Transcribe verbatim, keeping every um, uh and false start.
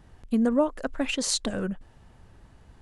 In the rock a precious stone.